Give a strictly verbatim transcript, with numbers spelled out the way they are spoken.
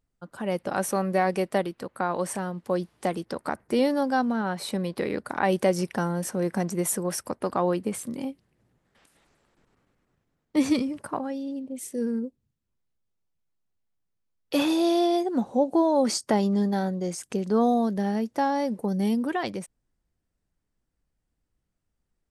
彼と遊んであげたりとか、お散歩行ったりとかっていうのがまあ趣味というか、空いた時間、そういう感じで過ごすことが多いですね。かわいいです。ええー、でも保護をした犬なんですけど、だいたいごねんぐらいです。